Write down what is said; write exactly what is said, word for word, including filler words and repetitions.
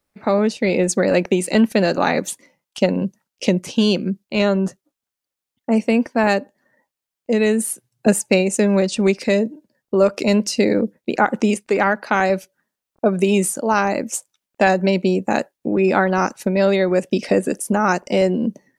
Poetry is where like these infinite lives can can team. And I think that it is a space in which we could look into the art, these the archive of these lives that maybe that we are not familiar with because it's not in